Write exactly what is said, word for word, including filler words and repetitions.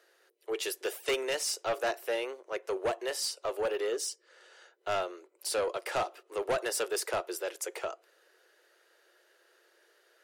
which is the thingness of that thing, like the whatness of what it is. Um, so a cup, the whatness of this cup is that it's a cup.